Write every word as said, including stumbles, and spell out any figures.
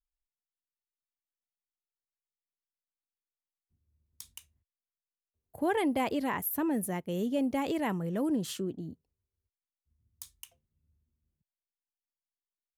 Koren da'ira a saman zagayayyen da'ira mai launin shuɗi.